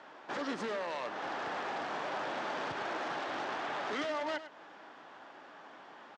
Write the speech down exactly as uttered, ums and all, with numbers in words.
Posición. Leo Messi.